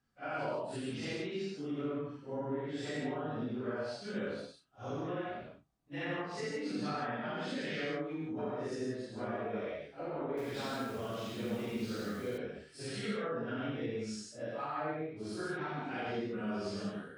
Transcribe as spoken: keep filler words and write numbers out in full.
That's all. So you take these, leave them, or we just take one and leave the rest. Who knows? I hope you like them. Now, saving some time, I'm just going to show you what this is right away. I don't want to waste your time with a bunch you don't think these are good. So here are the nine things that I was very happy I did when I was younger.